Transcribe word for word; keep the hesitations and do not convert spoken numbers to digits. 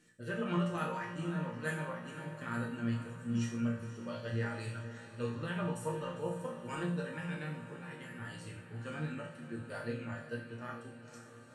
غير لما نطلع لوحدينا، لو طلعنا لوحدينا ممكن عددنا ما يكفيش والمركب تبقى غالية علينا. لو طلعنا بالفرد هتوفر وهنقدر إن احنا نعمل كل حاجة احنا عايزينها، وكمان المركب بيبقى عليه المعدات بتاعته